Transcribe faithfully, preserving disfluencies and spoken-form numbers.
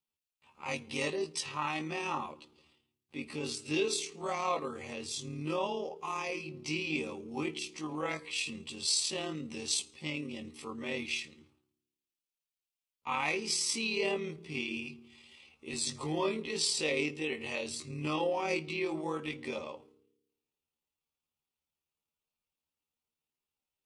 I get a timeout because this router has no idea which direction to send this ping information. I C M P is going to say that it has no idea where to go.